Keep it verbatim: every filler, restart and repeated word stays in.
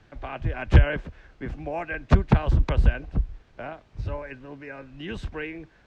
party a tariff with more than two thousand percent. Uh, so it will be a new spring